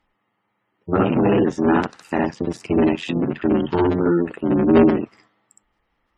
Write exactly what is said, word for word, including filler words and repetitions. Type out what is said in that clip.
Broadway is not the fastest connection between Hamburg and Munich.